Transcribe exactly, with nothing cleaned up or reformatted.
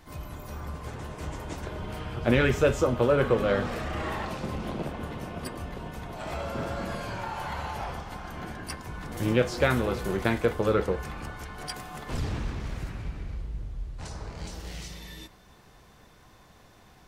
I nearly said something political there. We can get scandalous, but we can't get political.